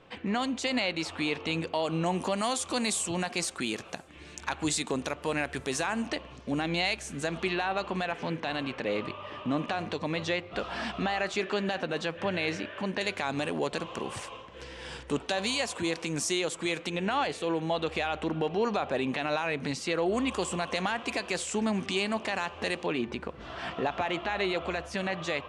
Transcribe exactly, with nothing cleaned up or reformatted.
Non ce n'è di squirting o non conosco nessuna che squirta, a cui si contrappone la più pesante. Una mia ex zampillava come la fontana di Trevi, non tanto come getto, ma era circondata da giapponesi con telecamere waterproof. Tuttavia, squirting sì o squirting no è solo un modo che ha la turbobulba per incanalare il pensiero unico su una tematica che assume un pieno carattere politico: la parità di eiaculazione a getto